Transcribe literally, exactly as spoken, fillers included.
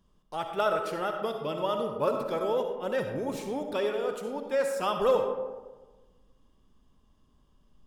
આટલા રક્ષણાત્મક બનવાનું બંધ કરો અને હું શું કહી રહ્યો છું તે સાંભળો.